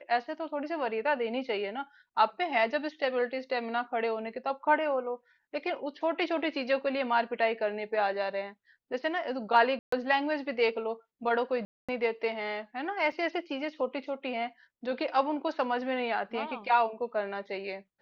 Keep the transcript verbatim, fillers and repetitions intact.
ऐसे तो थोड़ी सी वरीयता देनी चाहिए ना। आप पे है जब स्टेबिलिटी स्टेमिना खड़े होने की, तो आप खड़े हो लो। लेकिन वो छोटी छोटी चीजों के लिए मार पिटाई करने पे आ जा रहे हैं। जैसे ना ये तो गाली लैंग्वेज भी देख लो, बड़ों को इज्जत नहीं देते हैं, है ना। ऐसी ऐसी चीजें छोटी छोटी हैं जो कि अब उनको समझ में नहीं आती है कि हाँ, क्या उनको करना चाहिए।